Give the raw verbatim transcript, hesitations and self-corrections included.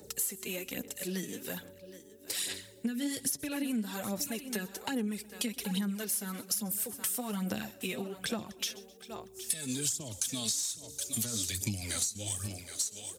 sitt eget liv. När vi spelar in det här avsnittet är det mycket kring händelsen som fortfarande är oklart. Ännu saknas väldigt många svar. Många svar.